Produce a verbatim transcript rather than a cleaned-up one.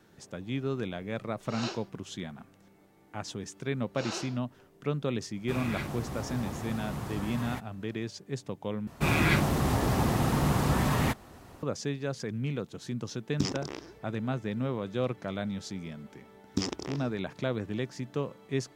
estallido de la Guerra Franco-Prusiana. A su estreno parisino pronto le siguieron las puestas en escena de Viena, Amberes, Estocolmo, todas ellas en mil ochocientos setenta, además de Nueva York al año siguiente. Una de las claves del éxito es